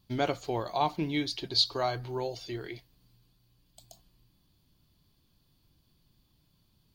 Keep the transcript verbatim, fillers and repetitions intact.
is a metaphor often used to describe role theory.